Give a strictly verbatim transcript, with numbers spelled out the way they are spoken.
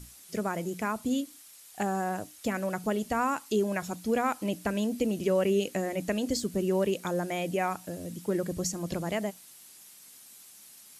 trovare dei capi eh, che hanno una qualità e una fattura nettamente migliori, eh, nettamente superiori alla media eh, di quello che possiamo trovare adesso.